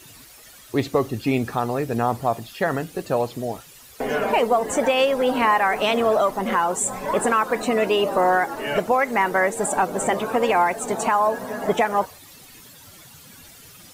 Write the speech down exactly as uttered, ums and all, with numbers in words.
We spoke to Gene Connolly, the nonprofit's chairman, to tell us more. Okay, well, today we had our annual open house. It's an opportunity for the board members of the Center for the Arts to tell the general